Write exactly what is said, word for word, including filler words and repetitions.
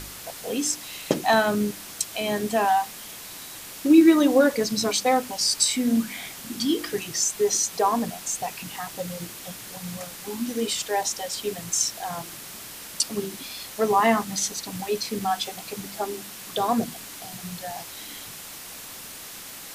the police. Um, and uh, we really work as massage therapists to decrease this dominance that can happen in, in, when we're really stressed as humans. Um, we rely on this system way too much, and it can become dominant. And uh,